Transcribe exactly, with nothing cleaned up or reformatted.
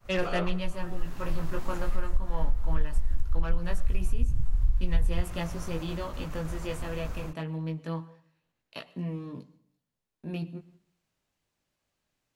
Pero claro. También ya se habla, por ejemplo, cuando fueron como, como, las, como algunas crisis financieras que han sucedido, entonces ya sabría que en tal momento eh, mm, mi